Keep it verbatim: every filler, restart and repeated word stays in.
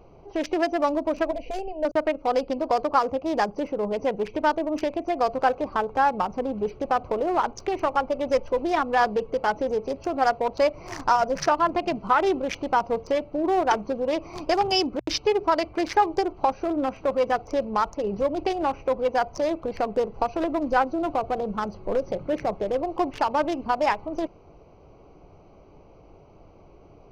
সৃষ্টি হয়েছে বঙ্গোপসাগরে সেই নিম্নচাপের ফলে কিন্তু গতকাল থেকেই রাজ্যে শুরু হয়েছে বৃষ্টিপাত এবং সেক্ষেত্রে গতকালকে হালকা মাঝারি বৃষ্টিপাত হলেও আজকে সকাল থেকে যে ছবি আমরা দেখতে পাচ্ছি, যে চিত্র ধরা পড়ছে, যে সকাল থেকে ভারী বৃষ্টিপাত হচ্ছে পুরো রাজ্য জুড়ে এবং এই বৃষ্টির ফলে কৃষকদের ফসল নষ্ট হয়ে যাচ্ছে, মাঠে জমিতেই নষ্ট হয়ে যাচ্ছে কৃষকদের ফসল এবং যার জন্য কপালে ভাঁজ পড়েছে কৃষকদের। এবং খুব স্বাভাবিকভাবে এখন যে